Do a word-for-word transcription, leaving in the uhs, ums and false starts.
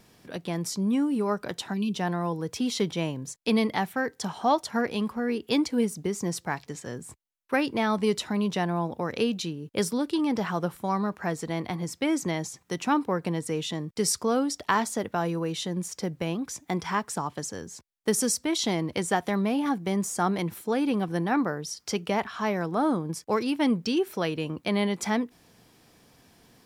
against New York Attorney General Letitia James in an effort to halt her inquiry into his business practices. Right now, the Attorney General, or A G, is looking into how the former president and his business, the Trump Organization, disclosed asset valuations to banks and tax offices. The suspicion is that there may have been some inflating of the numbers to get higher loans or even deflating in an attempt